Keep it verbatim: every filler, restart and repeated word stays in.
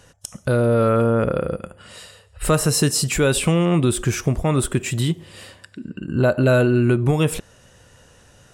Euh, face à cette situation, de ce que je comprends, de ce que tu dis, la, la, le bon réflexe,